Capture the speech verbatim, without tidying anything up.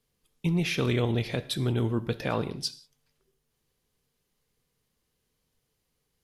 initially only had to maneuver battalions.